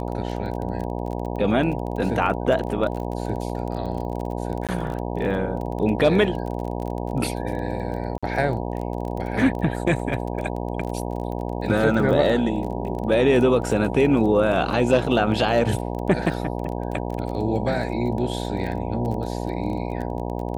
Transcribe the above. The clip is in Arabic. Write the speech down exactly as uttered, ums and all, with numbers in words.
اكتر شويه كمان كمان ده انت ست عتقت بقى. ستة اه ستة يا- ومكمل. آه، بحاول بحاول لا انا الفكرة بقى بقالي بقالي يا دوبك سنتين وعايز اخلع مش عارف. هو بقى ايه، بص يعني هو بس ايه يعني